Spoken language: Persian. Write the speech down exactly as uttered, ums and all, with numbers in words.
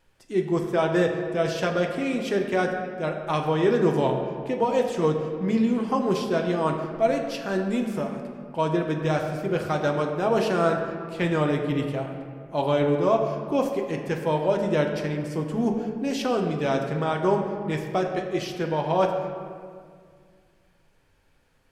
گسترده در شبکه این شرکت در اوایل دوام که باعث شد میلیون ها مشتری آن برای چندین ساعت قادر به دسترسی به خدمات نباشند کناره‌گیری کرد. آقای رودا گفت که اتفاقاتی در چنین سطوح نشان می‌دهد که مردم نسبت به اشتباهات